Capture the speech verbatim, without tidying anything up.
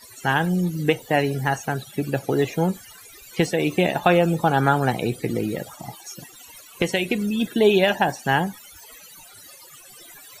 مثلا بهترین هستن تو فیلد خودشون کسایی که هایر میکنن معمولا ای پلیر هستن. کسایی که بی پلیر هستن